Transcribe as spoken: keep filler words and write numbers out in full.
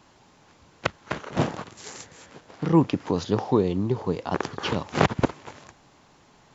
руки после хуя нюхай отвечал